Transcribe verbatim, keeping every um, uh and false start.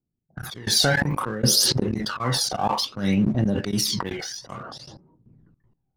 After a certain chorus, the guitar stops playing and the bass break starts.